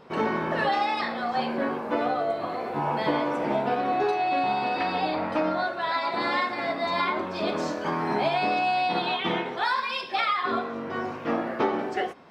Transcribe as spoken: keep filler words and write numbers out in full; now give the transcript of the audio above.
Ran away from home and pulled right out of that ditch. And holy cow!